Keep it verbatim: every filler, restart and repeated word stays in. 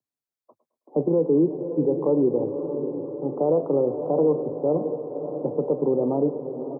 És gratuït i de codi obert, encara que la descàrrega oficial està sota programari